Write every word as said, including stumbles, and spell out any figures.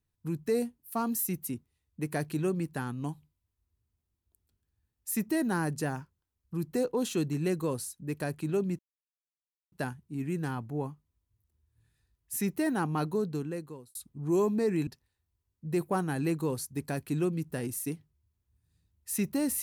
rute Farm City dịka kilomita anọ. Site n'Aja rute Oshodi Lagos dịka kilomita iri na abụọ. Site na Magodo Lagos ruo Maryland dịkwa na Lagos dịka kilomita ise. Site